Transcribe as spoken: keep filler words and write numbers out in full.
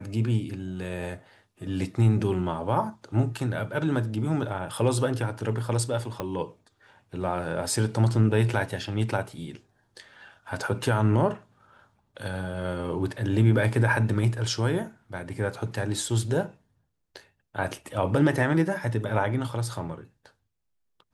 تجيبي ال الاتنين دول مع بعض، ممكن أب- قبل ما تجيبيهم آه، خلاص بقى انت هتضربي خلاص بقى في الخلاط. الع- عصير الطماطم ده يطلع عشان يطلع تقيل. هتحطيه على النار، آه وتقلبي بقى كده لحد ما يتقل شوية. بعد كده تحطي عليه الصوص ده. هت- عقبال ما تعملي ده هتبقى العجينة خلاص خمرت.